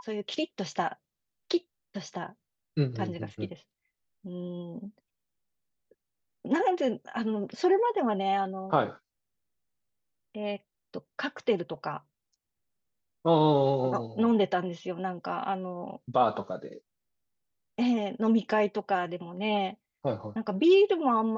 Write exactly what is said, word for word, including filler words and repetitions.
そういうキリッとした、キッとした感じが好きです。うん。なんで、あの、それまではね、あの、はい、えー、っと、カクテルとか、飲んでたんですよ。なんか、あの、バーとかで。ええー、飲み会とかでもね、はいはい、なんかビールもあんま